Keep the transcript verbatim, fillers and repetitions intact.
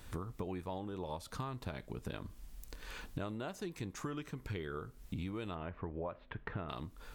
but we've only lost contact with them. Now, nothing can truly compare, you and I, for what's to come